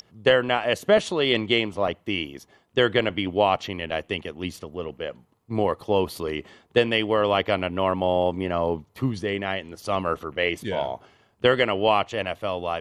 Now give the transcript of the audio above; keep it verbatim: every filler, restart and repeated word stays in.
they're not, especially in games like these, they're going to be watching it, I think, at least a little bit more closely than they were like on a normal, you know, Tuesday night in the summer for baseball. Yeah. They're going to watch N F L Live